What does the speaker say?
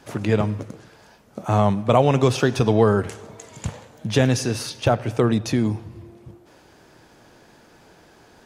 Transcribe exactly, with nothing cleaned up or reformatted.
forget them. Um, but I want to go straight to the Word. Genesis chapter thirty-two.